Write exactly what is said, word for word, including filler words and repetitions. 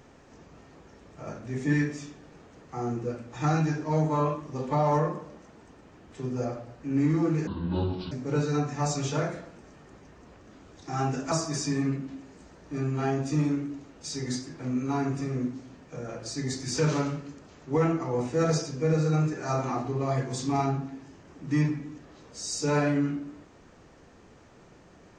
uh, defeat and handed over the power to the newly President Hassan Sheikh, and as is seen in nineteen sixty-seven, when our first President Aaron Abdullahi Osman did same